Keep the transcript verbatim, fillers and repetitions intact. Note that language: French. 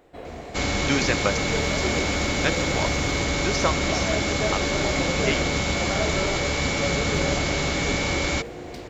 Deuxième basket, vingt-trois, deux cent dix à T I.